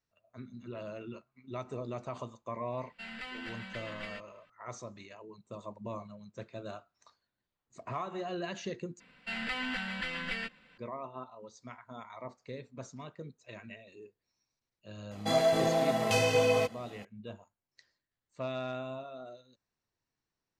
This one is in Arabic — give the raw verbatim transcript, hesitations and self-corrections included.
لا, لا, لا تاخذ قرار وانت عصبي او انت غضبان او انت كذا. هذه الاشياء كنت اقراها او اسمعها، عرفت كيف؟ بس ما كنت يعني مركز فيها بالي عندها. ف